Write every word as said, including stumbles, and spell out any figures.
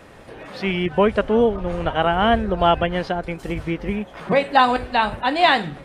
Si Boy Tattoo, nung nakaraan, lumaban yan sa ating three v three. Wait lang, wait lang. Ano yan?